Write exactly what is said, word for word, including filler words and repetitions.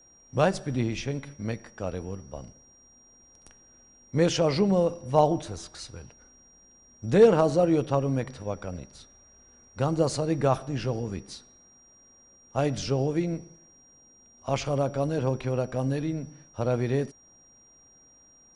Բայց պիտի հիշենք մեկ կարևոր բան։ Մեր շարժումը վաղուց է սկսվել։ Դեռ հազար յոթ հարյուր մեկ թվականից, Գանձասարի գաղտնի ժողովից, այդ ժողովին աշխարհականներ հոգեորականներին հրավիրեց